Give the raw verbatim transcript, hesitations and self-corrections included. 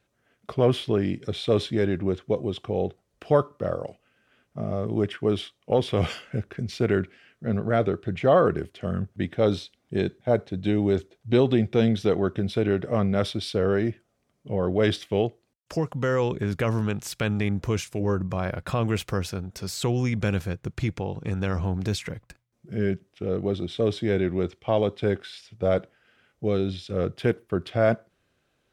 closely associated with what was called pork barrel, uh, which was also considered a rather pejorative term because it had to do with building things that were considered unnecessary or wasteful. Pork barrel is government spending pushed forward by a congressperson to solely benefit the people in their home district. It uh, was associated with politics that was uh, tit for tat.